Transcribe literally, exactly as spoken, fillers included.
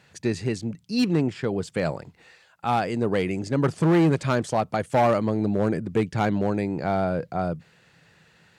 His evening show was failing uh, in the ratings. Number three in the time slot by far among the morning, the big time morning uh, uh,